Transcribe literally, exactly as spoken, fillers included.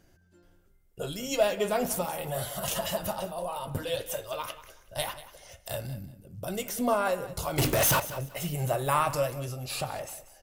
Lieber Gesangsverein, Blödsinn, oder? Naja, ähm, beim nächsten Mal träume ich besser. Dann esse ich einen Salat oder irgendwie so einen Scheiß.